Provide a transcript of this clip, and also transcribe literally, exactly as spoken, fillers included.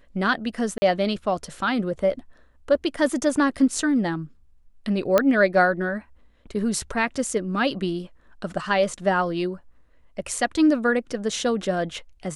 not because they have any fault to find with it, but because it does not concern them, and the ordinary gardener, to whose practice it might be of the highest value, accepting the verdict of the show judge as